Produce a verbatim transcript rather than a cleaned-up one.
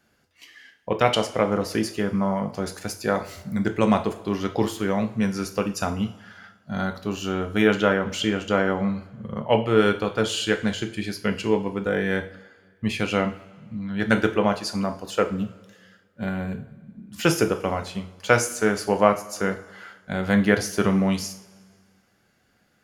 Otacza sprawy rosyjskie, no, to jest kwestia dyplomatów, którzy kursują między stolicami, e, którzy wyjeżdżają, przyjeżdżają. E, Oby to też jak najszybciej się skończyło, bo wydaje mi się, że mm, jednak dyplomaci są nam potrzebni. E, Wszyscy dyplomaci, czescy, słowaccy, e, węgierscy, rumuńscy.